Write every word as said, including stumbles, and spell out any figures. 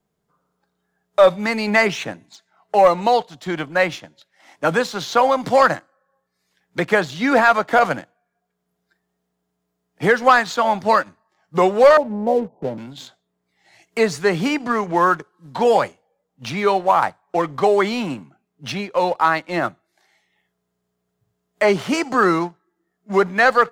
of many nations, or a multitude of nations. Now this is so important because you have a covenant. Here's why it's so important. The word nations is the Hebrew word goy, G O Y, or goyim, G O I M. A Hebrew would never